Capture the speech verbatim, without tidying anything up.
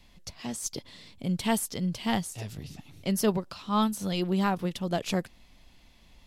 test and test and test everything. And so we're constantly, we have, we've told that shark,